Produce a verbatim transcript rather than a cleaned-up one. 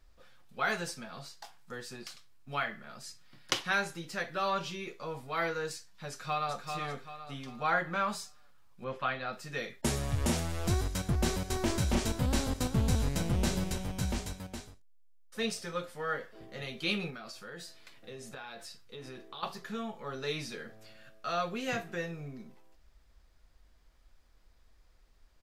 wireless mouse versus wired mouse. Has the technology of wireless has caught up caught to up, caught the up, wired up. mouse? We'll find out today. Things to look for in a gaming mouse first is that, is it optical or laser? Uh, we have been